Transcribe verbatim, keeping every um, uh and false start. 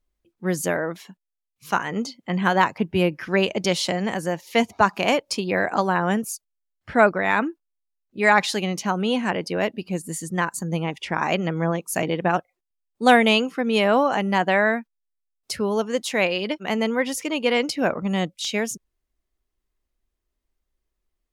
reserve fund and how that could be a great addition as a fifth bucket to your allowance program. You're actually going to tell me how to do it because this is not something I've tried, and I'm really excited about learning from you, another tool of the trade. And then we're just going to get into it. We're going to share some